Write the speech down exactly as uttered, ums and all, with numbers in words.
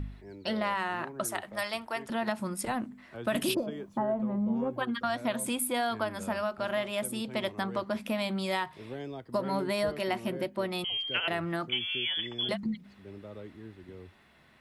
And uh, I'm La, o wondering sea, if no le that's encuentro la efficient. función, As you porque, can see, it's a here ver, at me those mido barns cuando with the hago hat on, ejercicio, cuando and uh, salgo a there's correr y about así, seventeen pero tampoco already. es que me mida It ran like a brand como new veo que truck la when I gente wrecked it. pone en It's got the Instagram, ¿no? three fifty in it. Lo- It's been about eight years ago.